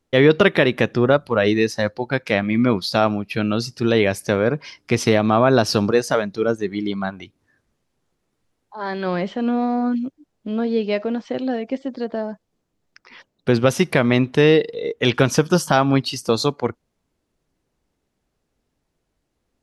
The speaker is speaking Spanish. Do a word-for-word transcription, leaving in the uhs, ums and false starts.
Y había otra caricatura por ahí de esa época que a mí me gustaba mucho, no sé si tú la llegaste a ver, que se llamaba Las sombrías aventuras de Billy y Mandy. Ah, no, esa no, no llegué a conocerla. ¿De qué se trataba? Pues básicamente eh, el concepto estaba muy chistoso porque